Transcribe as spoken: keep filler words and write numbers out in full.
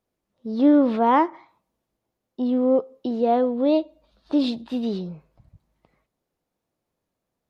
Yuba yewwi tijeǧǧigin.